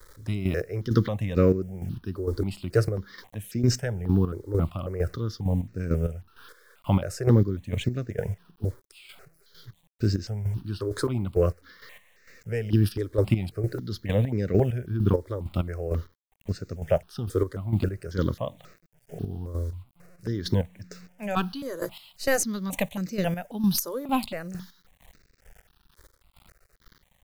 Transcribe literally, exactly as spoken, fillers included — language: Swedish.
det är enkelt att plantera och det går inte att misslyckas, men det finns tämligen många, många parametrar som man behöver ha med sig när man går ut och gör sin plantering. Och precis som Gustav också var inne på, att väljer vi fel planteringspunkter, då spelar det ingen roll hur, hur bra planta vi har att sätta på platsen, för då kan hon inte lyckas i alla fall. Och det är ju snökigt. Ja, det är det. Det känns som att man ska plantera med omsorg verkligen.